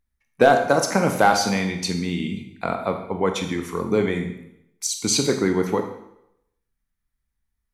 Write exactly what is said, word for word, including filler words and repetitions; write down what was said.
That that's kind of fascinating to me uh, of, of what you do for a living, specifically with what